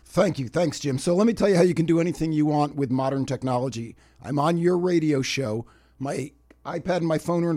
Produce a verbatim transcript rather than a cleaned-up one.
Thank you. Thanks, Jim. So let me tell you how you can do anything you want with modern technology. I'm on your radio show. My iPad and my phone are in